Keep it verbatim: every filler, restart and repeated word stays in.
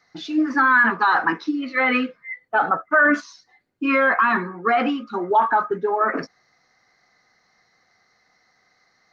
shoes on, I've got my keys ready, got my purse here. I'm ready to walk out the door.